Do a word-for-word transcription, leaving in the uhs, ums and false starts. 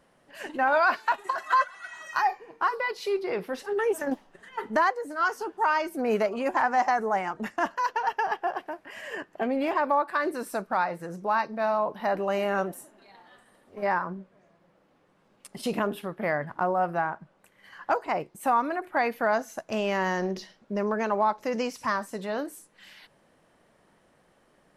No, I, I bet you do. For some reason, that does not surprise me that you have a headlamp. I mean, you have all kinds of surprises. Black belt, headlamps. Yeah. She comes prepared. I love that. Okay, so I'm going to pray for us, and then we're going to walk through these passages.